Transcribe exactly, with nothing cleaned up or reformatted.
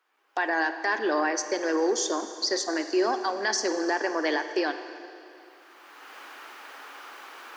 Para adaptarlo a este nuevo uso, se sometió a una segunda remodelación.